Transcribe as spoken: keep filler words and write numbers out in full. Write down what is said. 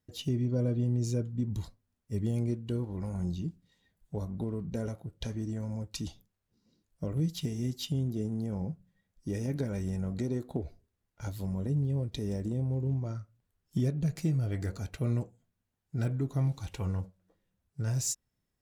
ky'ebibala by'emizabbibu ebyengedde obulungi waggulu ddala ku ttabi ly'omuti. Olw'ekyo eyeekingi ennyo yayagala yeenogereko avumule ennyonta eyali emuluma. Yaddako emabega katono, n'addukamu katono, n'asi